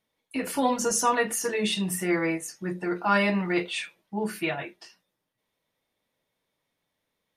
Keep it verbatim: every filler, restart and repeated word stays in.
It forms a solid solution series with the iron-rich wolfeite.